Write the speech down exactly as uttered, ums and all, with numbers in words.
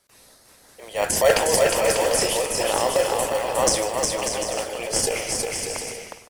Im Jahr zweitausenddreiundneunzig wurde seine Arbeit auf einem Gymnasium juristisch.